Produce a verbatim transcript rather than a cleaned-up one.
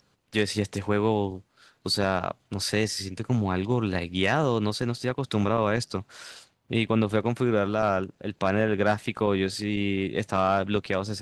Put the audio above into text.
Yo decía, este juego, o sea, no sé, se siente como algo lagueado, no sé, no estoy acostumbrado a esto. Y cuando fui a configurar la, el panel gráfico, yo sí estaba bloqueado